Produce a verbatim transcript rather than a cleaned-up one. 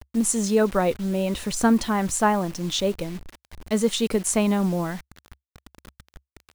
Missus Yeobright remained for some time silent and shaken, as if she could say no more.